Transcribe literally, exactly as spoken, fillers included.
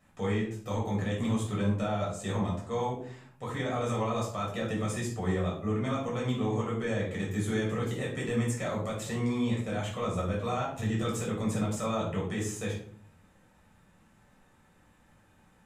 spojit toho konkrétního studenta s jeho matkou. Po chvíli ale zavolala zpátky a teď vlastně spojila. Ludmila podle ní dlouhodobě kritizuje protiepidemická opatření, která škola zavedla. Ředitelce dokonce napsala dopis se